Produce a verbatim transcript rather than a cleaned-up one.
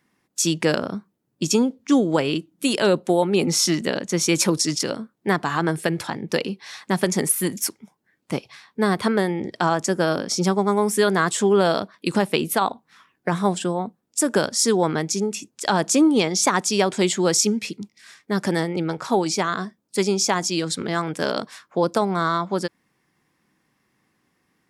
几个已经入围第二波面试的这些求职者，那把他们分团队，那分成四组。对，那他们呃，这个行销公关公司又拿出了一块肥皂，然后说这个是我们今天呃今年夏季要推出的新品，那可能你们扣一下最近夏季有什么样的活动啊，或者